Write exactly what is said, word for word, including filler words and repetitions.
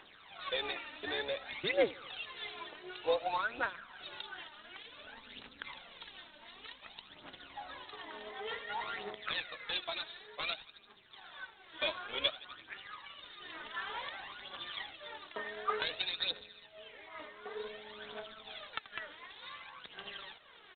Ini, ini, ini. Ini. Mau kemana? Ayo, ayo panas, panas. Oh, udah. Ayo sini, Gus.